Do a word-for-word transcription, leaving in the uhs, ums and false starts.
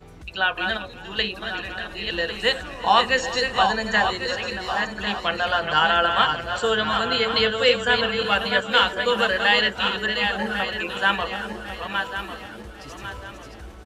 அப்படின்னா நமக்கு ஜூலை இருபத்தி எட்டாம் தேதியில இருந்து ஆகஸ்ட் பதினஞ்சாம் தேதி வரைக்கும் நம்ம அப்ளை பண்ணலாம் தாராளமா. சோ நம்ம வந்து என்ன எப்போ எக்ஸாம் இருக்கு பாத்தீங்க அப்படின்னா அக்டோபர் ரெண்டாயிரத்தி இருபத்தி மூணு நமக்கு எக்ஸாம்